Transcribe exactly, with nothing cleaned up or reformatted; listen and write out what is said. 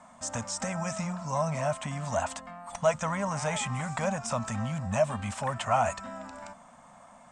that stay with you long after you've left. Like the realization you're good at something you'd never before tried.